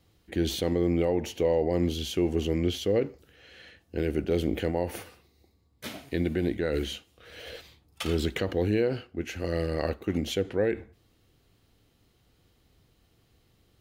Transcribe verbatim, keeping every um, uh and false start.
because some of them, the old style ones, the silver's on this side, and if it doesn't come off, in the bin it goes. There's a couple here which uh, I couldn't separate.